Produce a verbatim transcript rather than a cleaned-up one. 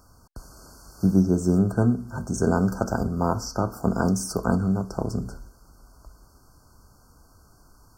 Wie wir hier sehen können, hat diese Landkarte einen Maßstab von eins zu hunderttausend.